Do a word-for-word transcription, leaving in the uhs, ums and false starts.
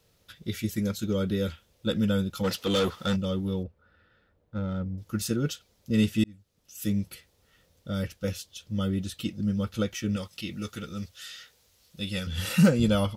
If you think that's a good idea, let me know in the comments below, and I will um, consider it. And if you think uh, it's best maybe just keep them in my collection, I'll keep looking at them. Again, you know,